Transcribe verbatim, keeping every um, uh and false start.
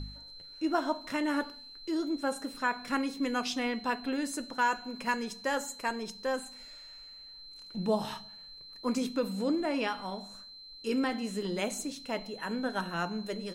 Überhaupt keiner hat irgendwas gefragt. Kann ich mir noch schnell ein paar Klöße braten? Kann ich das? Kann ich das? Boah. Und ich bewundere ja auch immer diese Lässigkeit, die andere haben, wenn ihre